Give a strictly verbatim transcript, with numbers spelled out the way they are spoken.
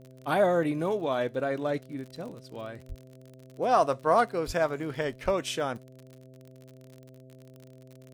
I already know why, but I'd like you to tell us why. Well, the Broncos have a new head coach, Sean